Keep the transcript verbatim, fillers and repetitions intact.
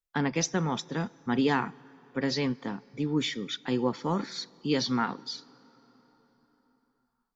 En aquesta mostra, Marià presenta dibuixos, aiguaforts i esmalts.